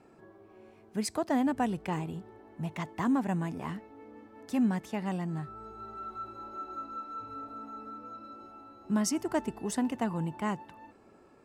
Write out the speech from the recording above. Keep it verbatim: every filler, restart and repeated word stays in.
βρισκόταν ένα παλικάρι με κατάμαυρα μαλλιά και μάτια γαλανά. Μαζί του κατοικούσαν και τα γονικά του,